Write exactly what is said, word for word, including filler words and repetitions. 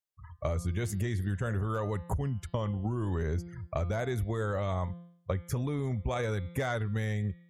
Uh, so just in case if you're trying to figure out what Quinton Roo is, uh, that is where um, like Tulum, Playa del Carmen,